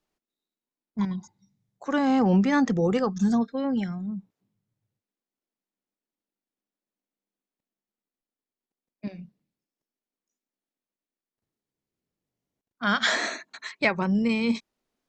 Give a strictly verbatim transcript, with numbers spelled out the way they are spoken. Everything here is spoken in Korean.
응. 그래, 원빈한테 머리가 무슨 상 소용이야. 응. 아, 야, 맞네.